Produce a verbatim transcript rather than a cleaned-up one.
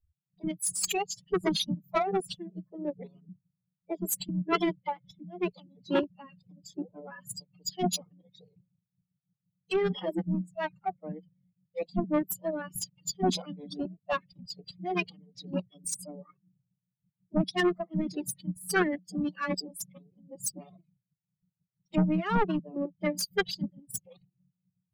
In its stretched position, follows to equilibrium. It has converted that kinetic energy back into elastic potential energy. And as it moves back upward, it converts elastic potential energy back into kinetic energy, and so on. Mechanical energy is conserved in the ideal spring in this way. In reality, though, there is friction in the spring.